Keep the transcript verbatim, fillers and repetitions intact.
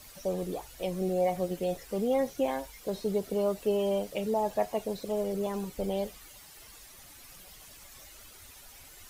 seguridad. Es un liderazgo que tiene experiencia, entonces yo creo que es la carta que nosotros deberíamos tener